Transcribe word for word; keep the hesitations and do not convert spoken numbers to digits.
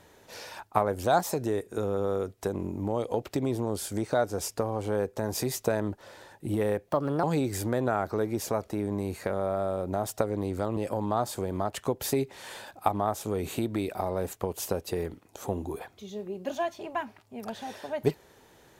Ale v zásade ten môj optimizmus vychádza z toho, že ten systém je po mnohých zmenách legislatívnych nastavený veľmi, on má svoje mačkopsy a má svoje chyby, ale v podstate funguje. Čiže vydržať iba je vaša odpoveď?